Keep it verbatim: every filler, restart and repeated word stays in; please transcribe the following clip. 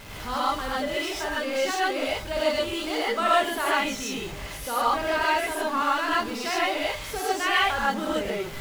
हम अंतरिक्ष अन्वेषण में प्रगति लेल बड़ उत्साहित छी। सब प्रकारक संभावना विषय में सोचनाइ अद्भुत अछि।